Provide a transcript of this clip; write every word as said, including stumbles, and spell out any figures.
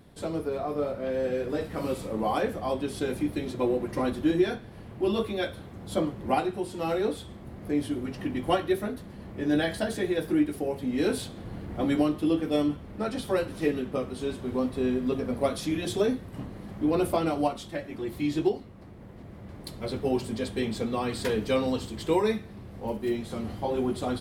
Some of the other uh, latecomers arrive. I'll just say a few things about what we're trying to do here. We're looking at some radical scenarios, things which could be quite different in the next, I say here, three to forty years. And we want to look at them, not just for entertainment purposes, we want to look at them quite seriously. We want to find out what's technically feasible, as opposed to just being some nice uh, journalistic story, or being some Hollywood science